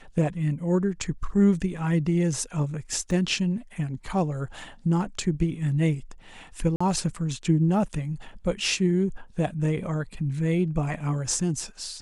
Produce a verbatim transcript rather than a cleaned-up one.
that in order to prove the ideas of extension and color not to be innate, philosophers do nothing but shew that they are conveyed by our senses.